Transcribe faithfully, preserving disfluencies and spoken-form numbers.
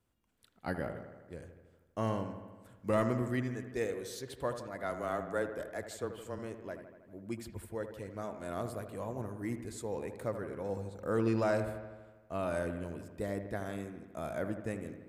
I got it. Yeah. Um, but I remember reading it there. It was six parts, and like I, when I read the excerpts from it, like weeks before it came out, man, I was like, yo, I want to read this all. It covered it all. His early life, uh, you know, his dad dying, uh, everything, and